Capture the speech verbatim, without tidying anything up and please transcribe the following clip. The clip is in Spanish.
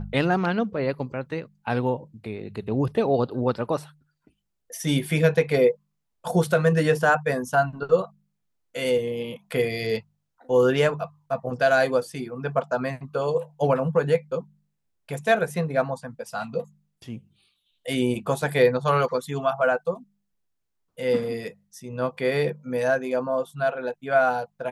en la mano para ir a comprarte algo que, que te guste o, u otra cosa. Sí, fíjate que justamente yo estaba pensando eh, que podría ap- apuntar a algo así, un departamento o bueno, un proyecto que esté recién, digamos, empezando Sí. y cosa que no solo lo consigo más barato, eh, sino que me da, digamos, una relativa